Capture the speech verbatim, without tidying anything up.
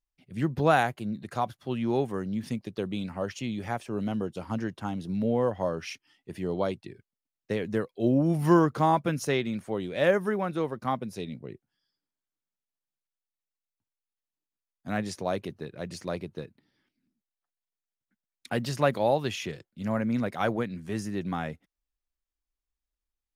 If you're black and the cops pull you over and you think that they're being harsh to you, you have to remember it's a hundred times more harsh if you're a white dude. They're, they're overcompensating for you. Everyone's overcompensating for you. And I just like it that I just like it that I just like all this shit. You know what I mean? Like I went and visited my